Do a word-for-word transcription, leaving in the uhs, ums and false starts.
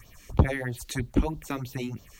players to post something